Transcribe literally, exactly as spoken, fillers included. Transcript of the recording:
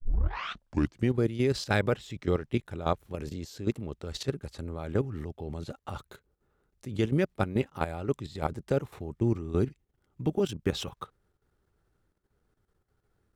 پٔتمہِ ؤرۍ cyber security خلاف ورزی سۭتۍ متٲثر گژھن والٮ۪و لوٗکو منٛزٕ اکھ، تہٕ ییٚلہ مےٚ پننہ عیالٕکۍ زیادٕ تر فوٹو رٲوۍ بہٕ گوس بے سۄکھ۔